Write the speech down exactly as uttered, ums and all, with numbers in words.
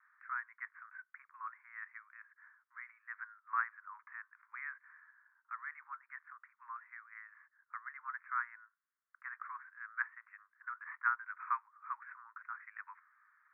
trying to get some people on here who is really living lives in alternative ways. I really want to get some people on who is, I really want to try and get across a message and, and understanding of how, how someone could actually live off